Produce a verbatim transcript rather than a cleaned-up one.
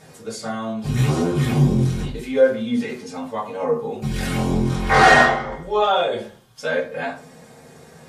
to the sound. If you overuse it, it can sound fucking horrible. Whoa! So, yeah.